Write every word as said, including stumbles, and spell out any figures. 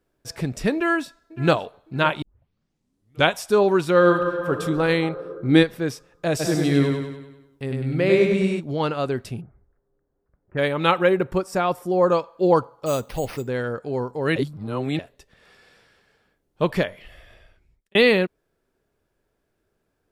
contenders? No, not yet. That's still reserved for Tulane, Memphis, S M U, and maybe one other team. Okay, I'm not ready to put South Florida or uh, Tulsa there or or any. No, we yet. Okay, and